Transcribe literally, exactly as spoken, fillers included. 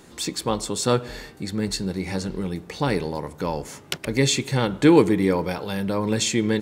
six months or so, he's mentioned that he hasn't really played a lot of golf. I guess you can't do a video about Lando unless you mention